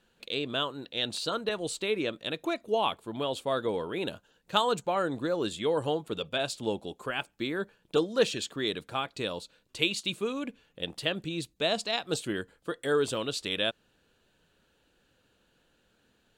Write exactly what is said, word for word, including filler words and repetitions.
A Mountain and Sun Devil Stadium, and a quick walk from Wells Fargo Arena, College Bar and Grill is your home for the best local craft beer, delicious creative cocktails, tasty food, and Tempe's best atmosphere for Arizona State athletics.